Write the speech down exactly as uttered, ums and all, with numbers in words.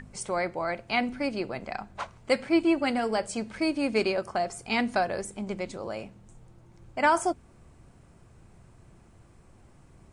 storyboard, and preview window. The preview window lets you preview video clips and photos individually. It also